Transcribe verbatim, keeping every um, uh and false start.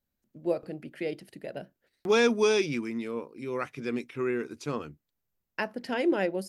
work and be creative together. Where were you in your, your academic career at the time? At the time, I was